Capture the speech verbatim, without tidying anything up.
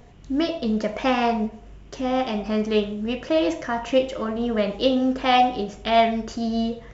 made in Japan, care and handling, replace cartridge only when ink tank is empty.